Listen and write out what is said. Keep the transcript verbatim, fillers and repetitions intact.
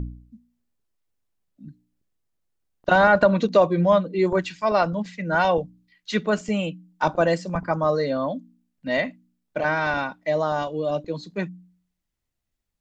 Tá, tá muito top, mano. E eu vou te falar, no final, tipo assim, aparece uma camaleão, né? Pra ela, ela ter um super